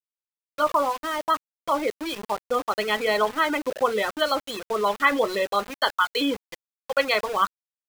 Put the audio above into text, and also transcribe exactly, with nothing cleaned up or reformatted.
แล้วเขาร้องไห้ป่ะเราเห็นผู้หญิงขอโดนขอแต่งงานทีไรร้องไห้แม่งทุกคนเลยเพื่อนเราสี่คนร้องไห้หมดเลยตอนที่จัดปาร์ตี้เขาเป็นไงบ้างวะ